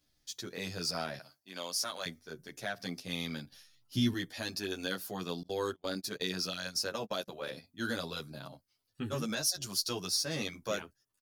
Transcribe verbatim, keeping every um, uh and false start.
to Ahaziah. You know, it's not like the, the captain came and he repented and therefore the Lord went to Ahaziah and said, oh, by the way, you're going to live now. Mm-hmm. No, the message was still the same, but yeah.